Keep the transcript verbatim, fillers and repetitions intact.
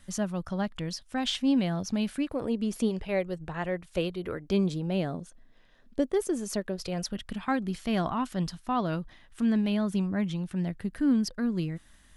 several collectors, fresh females may frequently be seen paired with battered, faded, or dingy males. But this is a circumstance which could hardly fail often to follow from the males emerging from their cocoons earlier.